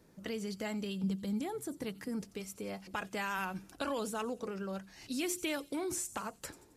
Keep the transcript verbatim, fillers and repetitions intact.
treizeci de ani de independență, trecând peste partea roză a lucrurilor, este un stat